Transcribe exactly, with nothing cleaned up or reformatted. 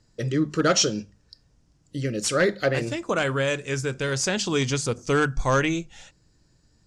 and new production units, right? I mean, I think what I read is that they're essentially just a third party